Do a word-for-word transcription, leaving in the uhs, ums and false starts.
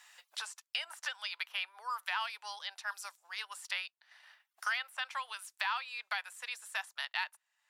just instantly became more valuable in terms of real estate. Grand Central was valued by the city's assessment at